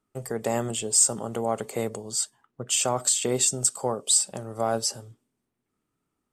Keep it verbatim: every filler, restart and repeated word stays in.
Anchor damages some underwater cables, which shocks Jason's corpse and revives him.